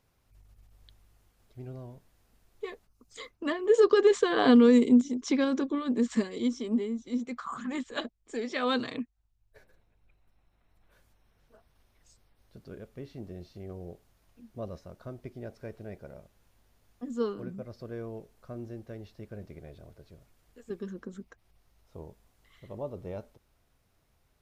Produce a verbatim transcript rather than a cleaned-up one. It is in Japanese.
君の名は？いや、なんでそこでさ、あの、ち違うところでさ、以心伝心して、ここでさ、通じ合わないの？ちょっとやっぱ維心伝心をまださ完璧に扱えてないから、そう。これからそれを完全体にしていかないといけないじゃん俺たちが。そっかそっかそっか。そう。やっぱまだ出会って